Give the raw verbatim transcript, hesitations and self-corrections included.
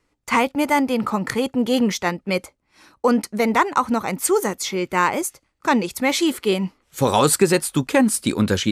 teilt mir dann den konkreten Gegenstand mit. Und wenn dann auch noch ein Zusatzschild da ist, kann nichts mehr schiefgehen. Vorausgesetzt, du kennst die unterschiedlichen